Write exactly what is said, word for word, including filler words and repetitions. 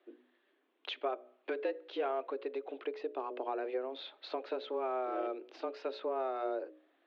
Je sais pas, peut-être qu'il y a un côté décomplexé par rapport à la violence, sans que ça soit, sans que ça soit